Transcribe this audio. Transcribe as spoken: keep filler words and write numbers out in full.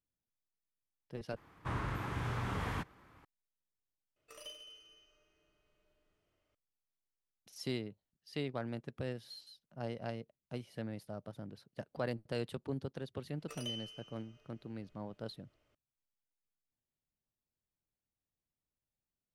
Entonces, sí, sí, igualmente pues ahí, ahí, ahí se me estaba pasando eso. Ya, cuarenta y ocho punto tres por ciento también está con, con tu misma votación.